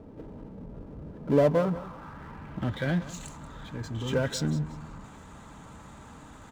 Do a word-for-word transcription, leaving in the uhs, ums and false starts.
Glover. Okay. Jason. Jackson.